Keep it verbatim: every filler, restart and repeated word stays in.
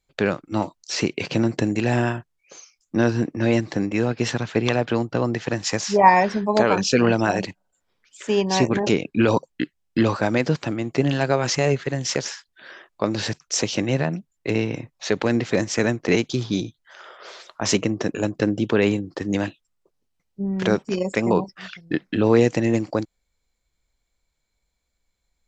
Pero no, sí, es que no entendí la, no, no había entendido a qué se refería la pregunta con diferencias. Ya, es un poco Claro, la célula confuso. madre. Sí, no, Sí, no, porque los, los gametos también tienen la capacidad de diferenciarse. Cuando se, se generan, eh, se pueden diferenciar entre X y... Así que ent- la entendí por ahí, entendí mal. mm, Pero sí, es que no tengo, es muy común. lo voy a tener en cuenta.